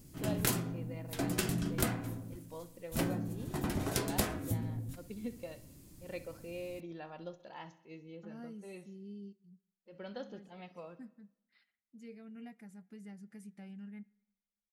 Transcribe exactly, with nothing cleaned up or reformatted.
que te regalan el postre o algo así, ¿verdad? Ya no tienes que recoger y lavar los trastes y eso, Ay, entonces sí. de pronto hasta está Imagínate. mejor. Llega uno a la casa, pues ya su casita bien organizada.